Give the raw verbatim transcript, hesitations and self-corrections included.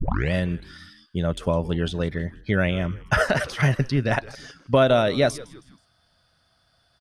And, you know, twelve years later, here I am trying to do that. But uh, yes.